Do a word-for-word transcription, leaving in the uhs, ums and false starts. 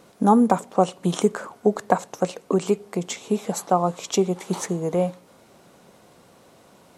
Ном давтвал бэлэг, үг давтвал үлэг гэж хийх ёстойгоо хичээгээд хийцгээгээрэй.